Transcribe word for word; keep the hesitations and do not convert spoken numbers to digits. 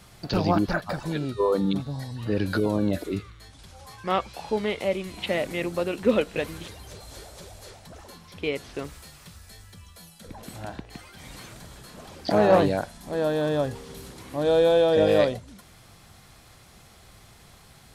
Vergogna, vergognati. Ma come eri... Cioè, mi hai rubato il gol, prendi. Scherzo. Eh. Oi oi oi oi oi oi oi oi oi oi oi.